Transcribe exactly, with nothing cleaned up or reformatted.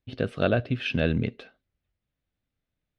ich das relativ schnell mit.